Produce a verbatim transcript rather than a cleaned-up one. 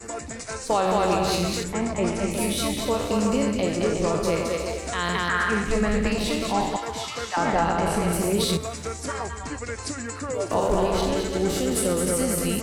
formulation and execution for Indian Agri project and implementation of data association. Operational Ocean Services